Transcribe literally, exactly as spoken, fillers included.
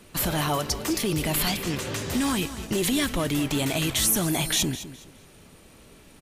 Straffere Haut und weniger Falten. Neu, Nivea Body D and H Zone Action.